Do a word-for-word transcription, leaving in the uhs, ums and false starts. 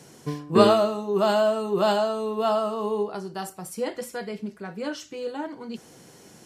Wow, wow, wow, wow. Also das passiert, das werde ich mit Klavier spielen und ich